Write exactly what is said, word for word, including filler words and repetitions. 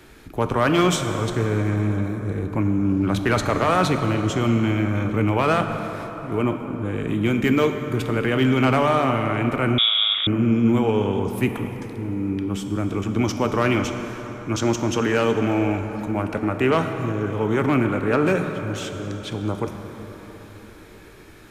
Cuatro años, la verdad es que eh, con las pilas cargadas y con la ilusión eh, renovada. Y bueno, eh, yo entiendo que Euskal Herria Bildu en Araba entra en un nuevo ciclo. Los, durante los últimos cuatro años nos hemos consolidado como, como alternativa eh, de gobierno en el Herrialde, somos eh, segunda fuerza.